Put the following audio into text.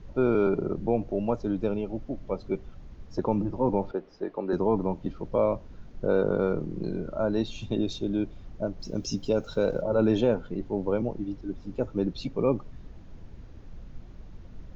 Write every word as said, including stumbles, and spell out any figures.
Euh, bon, pour moi, c'est le dernier recours parce que c'est comme des drogues en fait. C'est comme des drogues, donc il faut pas euh, aller chez, chez le, un, un psychiatre à la légère. Il faut vraiment éviter le psychiatre, mais le psychologue.